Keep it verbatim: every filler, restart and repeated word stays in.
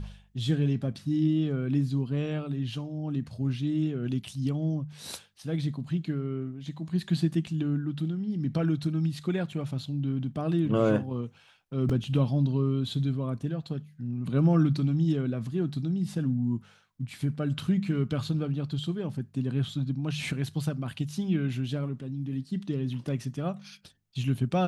gérer les papiers, euh, les horaires, les gens, les projets, euh, les clients. C'est là que j'ai compris que j'ai compris ce que c'était que le- l'autonomie, mais pas l'autonomie scolaire, tu vois, façon de, de parler, du Ouais. genre, euh, euh, bah, tu dois rendre euh, ce devoir à telle heure, toi. Tu- vraiment, l'autonomie, euh, la vraie autonomie, celle où, où tu fais pas le truc, euh, personne va venir te sauver. En fait, t'es les respons- moi, je suis responsable marketing, euh, je gère le planning de l'équipe, les résultats, et cetera. Si je le fais pas,